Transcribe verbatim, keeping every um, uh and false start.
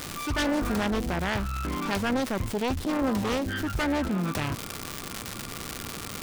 시간이 지남에 따라 자산의 가치를 키우는 데 초점을 둡니다.